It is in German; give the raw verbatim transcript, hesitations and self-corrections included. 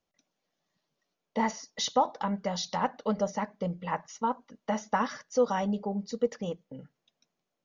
Das Sportamt der Stadt untersagt dem Platzwart, das Dach zur Reinigung zu betreten.